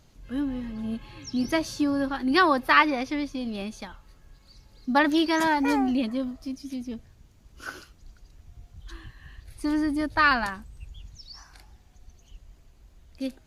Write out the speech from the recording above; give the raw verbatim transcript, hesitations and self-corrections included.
不用不用，你你再修的话，你看我扎起来是不是脸小？你把它劈开了，那脸就就就就就，是不是就大了？给。